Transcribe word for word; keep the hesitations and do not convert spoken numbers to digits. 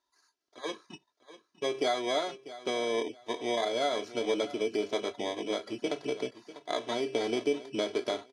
तो क्या हुआ, तो वो आया, उसने बोला कि भाई तेरे साथ रखवा, ठीक है रख लेते। अब भाई पहले दिन फ्लड था,